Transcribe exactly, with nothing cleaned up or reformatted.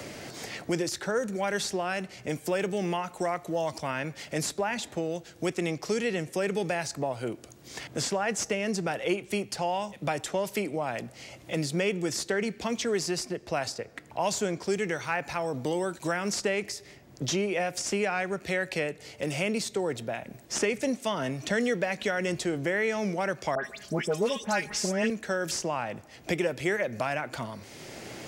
With its curved water slide, inflatable mock rock wall climb, and splash pool with an included inflatable basketball hoop. The slide stands about eight feet tall by twelve feet wide and is made with sturdy puncture-resistant plastic. Also included are high-power blower ground stakes, G F C I repair kit, and handy storage bag. Safe and fun, turn your backyard into a very own water park with a little tight slim curved slide. Pick it up here at buy dot com.